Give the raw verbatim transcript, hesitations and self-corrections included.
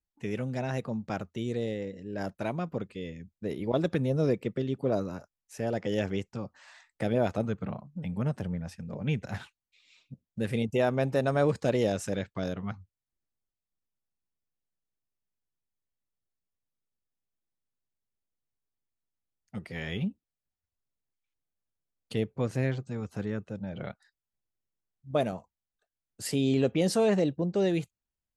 te dieron ganas de compartir eh, la trama, porque de- igual dependiendo de qué película da- sea la que hayas visto, cambia bastante, pero ninguna termina siendo bonita. Definitivamente no me gustaría ser Spider-Man. Ok. ¿Qué poder te gustaría tener? Bueno, si lo pienso desde el punto de vista